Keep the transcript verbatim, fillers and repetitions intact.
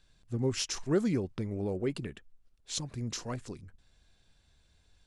The most trivial thing will awaken it, something trifling.